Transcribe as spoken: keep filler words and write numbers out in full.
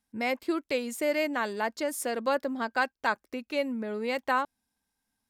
Matthew Teixeira नाल्लाचें सरबत म्हाका ताकतिकेन मेळूं येता?